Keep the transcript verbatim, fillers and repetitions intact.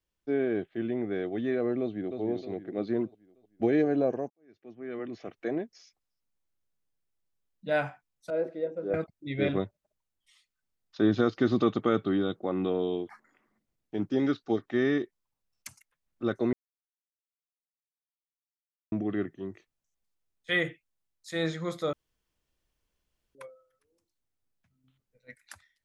ese feeling de voy a ir a ver los videojuegos, sino que más bien voy a ver la ropa y después voy a ver los sartenes. Ya, sabes que ya estás en otro nivel. Sí, sabes que es otra etapa de tu vida, cuando entiendes por qué la comida en Burger King. Sí, sí, es justo.